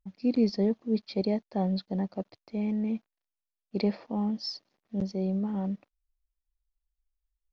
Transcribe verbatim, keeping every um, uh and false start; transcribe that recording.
Amabwiriza yo kubica yari yatanzwe na Kapiteni Ildephonse Nzeyimana